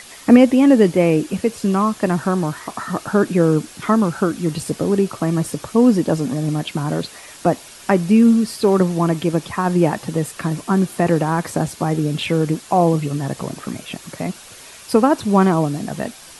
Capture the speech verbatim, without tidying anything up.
I mean, at the end of the day, if it's not going to harm or hurt your harm or hurt your disability claim, I suppose it doesn't really much matter. But I do sort of want to give a caveat to this kind of unfettered access by the insurer to all of your medical information. Okay, so that's one element of it.